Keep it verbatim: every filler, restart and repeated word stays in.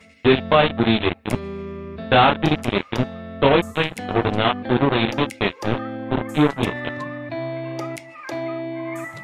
ജൽപായ്ഗുരിയിലേക്കും ഡാർജിലിംഗിലേക്കും toy train ഓടുന്ന ഒരു railway station തുർക്കിയോയിലുണ്ട്.